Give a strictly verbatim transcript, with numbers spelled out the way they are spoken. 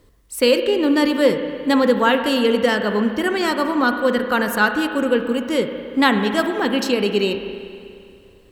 செயற்கை நுண்ணறிவு நமது வாழ்க்கையை எளிதாகவும் திறமையாகவும் ஆக்குவதற்கான சாத்தியக்கூறுகள் குறித்து நான் மிகவும் மகிழ்ச்சியடைகிறேன்.